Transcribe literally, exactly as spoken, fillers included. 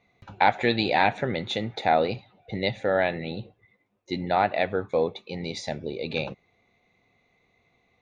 After the aforementioned tally, Pininfarina did not ever vote in the assembly again.